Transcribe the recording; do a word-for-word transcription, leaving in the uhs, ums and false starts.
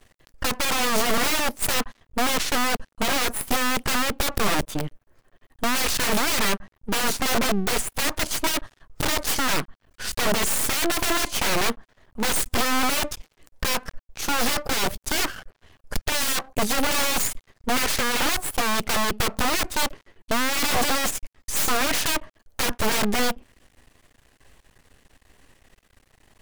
которые являются нашими родственниками по плоти. Наша вера должна быть достаточно прочна, чтобы с самого начала воспринимать как чужаков тех, кто, являясь нашими родственниками по плоти, не родились свыше от воды